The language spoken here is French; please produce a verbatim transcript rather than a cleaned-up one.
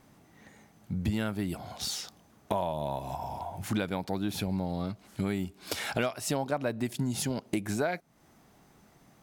Bienveillance. Oh, vous l'avez entendu sûrement, hein ? Oui. Alors, si on regarde la définition exacte,